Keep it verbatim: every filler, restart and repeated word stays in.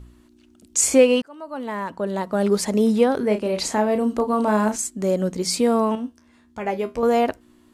seguí como con, la, con, la, con el gusanillo de querer saber un poco más de nutrición para yo poder